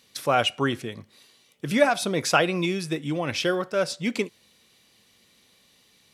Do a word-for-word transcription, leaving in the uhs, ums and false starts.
Flash briefing. If you have some exciting news that you want to share with us, you can